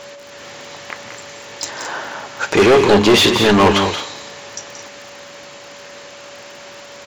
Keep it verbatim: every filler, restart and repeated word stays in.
Вперед на десять минут.